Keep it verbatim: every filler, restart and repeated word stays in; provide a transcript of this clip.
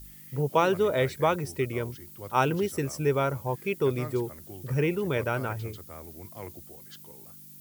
भोपाल जो ऐशबाग स्टेडियम आलमी सिलसिलेवार हॉकी टोली जो घरेलू मैदान आहे।